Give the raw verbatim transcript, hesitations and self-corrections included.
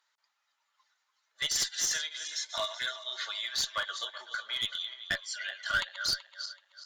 These facilities are available for use by the local community at certain times.